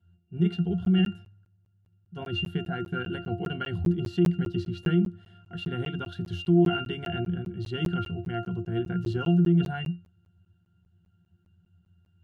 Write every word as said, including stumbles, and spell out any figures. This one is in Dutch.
niks hebt opgemerkt, dan is je fitheid uh, lekker op orde en ben je goed in sync met je systeem. Als je de hele dag zit te storen aan dingen en, en zeker als je opmerkt dat het de hele tijd dezelfde dingen zijn,